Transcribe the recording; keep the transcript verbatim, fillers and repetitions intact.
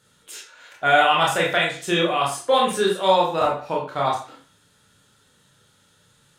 Uh, I must say thanks to our sponsors of the podcast,